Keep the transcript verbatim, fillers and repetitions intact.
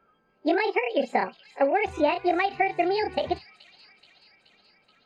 You might hurt yourself, or worse yet, you might hurt the meal ticket.